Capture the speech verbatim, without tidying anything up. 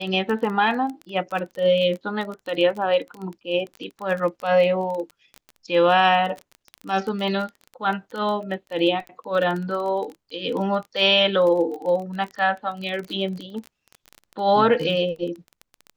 en esa semana y aparte de eso me gustaría saber como qué tipo de ropa debo llevar, más o menos cuánto me estaría cobrando eh, un hotel o, o una casa, un Airbnb por, Ujú. eh,